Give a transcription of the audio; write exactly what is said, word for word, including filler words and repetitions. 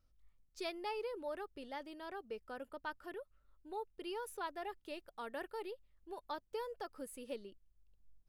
ଚେନ୍ନାଇରେ ମୋର ପିଲାଦିନର ବେକର୍‌ଙ୍କ ପାଖରୁ ମୋ ପ୍ରିୟ ସ୍ୱାଦର କେକ୍ ଅର୍ଡର କରି ମୁଁ ଅତ୍ୟନ୍ତ ଖୁସି ହେଲି।